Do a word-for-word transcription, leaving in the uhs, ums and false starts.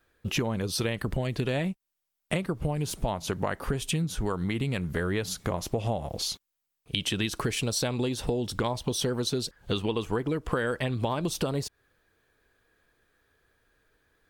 Join us at Anchor Point today. Anchor Point is sponsored by Christians who are meeting in various gospel halls. Each of these Christian assemblies holds gospel services as well as regular prayer and Bible studies.